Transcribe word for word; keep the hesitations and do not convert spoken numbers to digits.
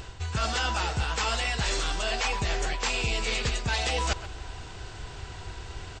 I'm about to haul it like my money's never ending.